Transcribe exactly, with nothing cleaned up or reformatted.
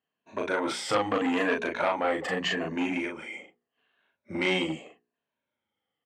but there was somebody in it that caught my attention immediately. Me.